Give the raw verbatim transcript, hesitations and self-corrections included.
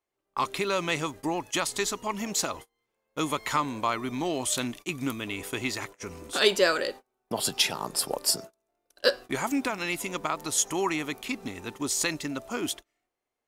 Our killer may have brought justice upon himself, overcome by remorse and ignominy for his actions. I doubt it. Not a chance, Watson. Uh, you haven't done anything about the story of a kidney that was sent in the post.